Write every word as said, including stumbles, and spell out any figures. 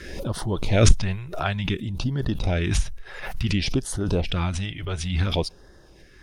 erfuhr Kerstin einige intime Details, die die Spitzel der Stasi über sie heraus